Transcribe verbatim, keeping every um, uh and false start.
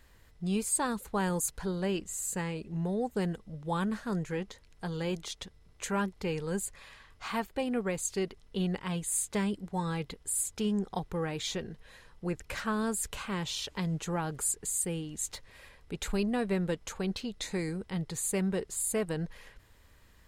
New South Wales police say more than one hundred alleged drug dealers have been arrested in a statewide sting operation, with cars, cash and drugs seized. Between November twenty-two and December seventh,